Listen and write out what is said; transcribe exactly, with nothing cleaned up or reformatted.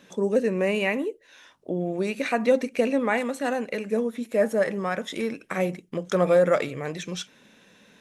خروجة ما يعني، ويجي حد يقعد يتكلم معايا مثلا الجو فيه كذا اللي معرفش ايه، عادي ممكن اغير رأيي، ما عنديش مشكلة.